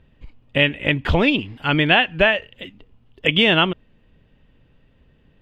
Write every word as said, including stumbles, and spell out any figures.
and and clean. I mean, that that again, I'm